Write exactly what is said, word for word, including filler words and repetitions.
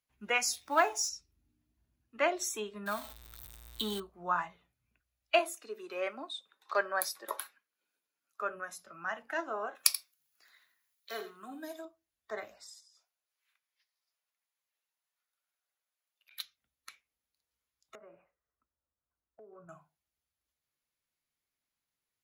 Después del signo igual, escribiremos con nuestro, con nuestro marcador el número tres. tres, uno.